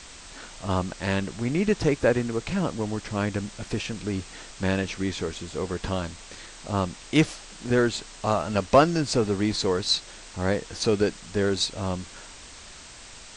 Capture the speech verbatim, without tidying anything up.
Um, and we need to take that into account when we're trying to efficiently manage resources over time. Um, if there's uh, an abundance of the resource, all right, so that there's um,